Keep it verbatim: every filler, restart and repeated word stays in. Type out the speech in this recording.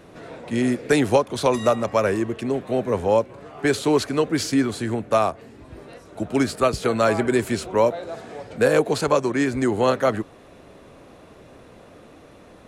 que tem voto consolidado na Paraíba, que não compra voto, pessoas que não precisam se juntar com políticos tradicionais em benefício próprio, né? O conservadorismo, Nilvan, Cabo